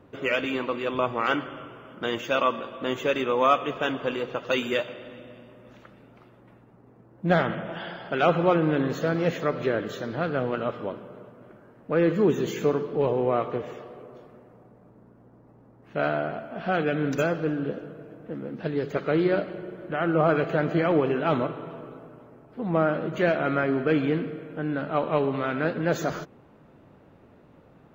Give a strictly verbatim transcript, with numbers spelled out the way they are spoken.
علي رضي الله عنه من شرب, من شرب واقفا فليتقيأ. نعم، الأفضل أن الإنسان يشرب جالسا، هذا هو الأفضل، ويجوز الشرب وهو واقف، فهذا من باب فليتقيأ، لعله هذا كان في أول الأمر، ثم جاء ما يبين أن أو, أو ما نسخ